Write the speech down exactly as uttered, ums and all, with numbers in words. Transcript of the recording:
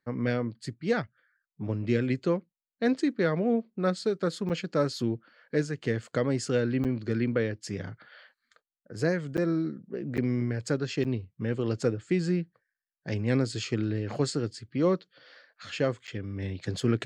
מהציפייה. מונדיאליטו, אין ציפייה, אמרו, נעשה, תעשו מה שתעשו, איזה כיף, כמה ישראלים עם דגלים ביציאה. זה ההבדל מהצד השני, מעבר לצד הפיזי, העניין הזה של חוסר הציפיות, עכשיו כשהם ייכנסו